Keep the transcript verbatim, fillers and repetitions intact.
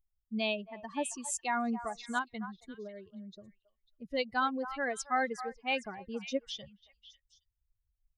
Nay, had the hussey's scouring brush not been her tutelary angel, if it had gone with her as hard as with Hagar, the Egyptian.